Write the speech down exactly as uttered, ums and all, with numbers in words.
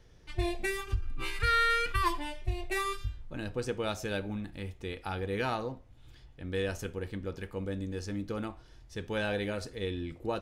Bueno, después se puede hacer algún este, agregado. En vez de hacer, por ejemplo, tres con bending de semitono, se puede agregar el cuatro